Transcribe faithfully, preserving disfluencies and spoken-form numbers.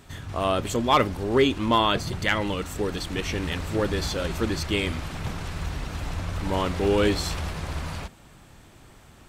Uh, there's a lot of great mods to download for this mission and for this uh, for this game. Come on, boys.